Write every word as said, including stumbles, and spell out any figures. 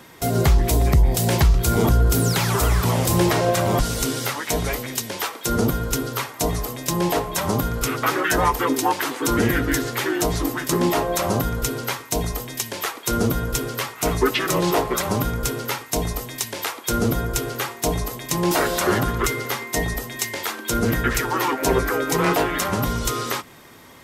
Been working for me and these kids, so we've been. But you know something? I say, but if you really want to know what I need.